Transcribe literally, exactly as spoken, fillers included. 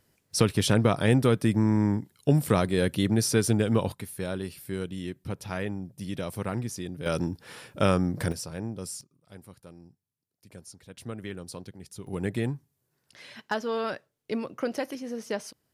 Solche scheinbar eindeutigen Umfrageergebnisse sind ja immer auch gefährlich für die Parteien, die da vorangesehen werden. Ähm, kann es sein, dass einfach dann die ganzen Kretschmann-Wähler am Sonntag nicht zur Urne gehen? Also im, grundsätzlich ist es ja so,